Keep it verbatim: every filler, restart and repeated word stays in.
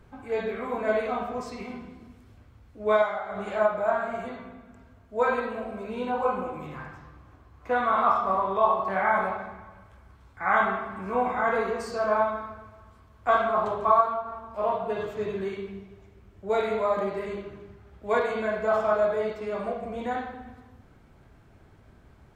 يدعون لأنفسهم ولآبائهم وللمؤمنين والمؤمنات، كما أخبر الله تعالى عن نوح عليه السلام أنه قال: رب اغفر لي ولوالدي ولمن دخل بيتي مؤمنا